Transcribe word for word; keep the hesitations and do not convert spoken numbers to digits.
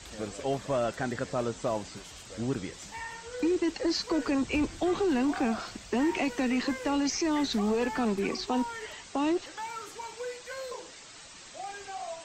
of uh, kan die getalle selfs hoër wees? Nee, dit is skokkend en ongelukkig dink ek dat die getalle selfs hoër kan wees, want baie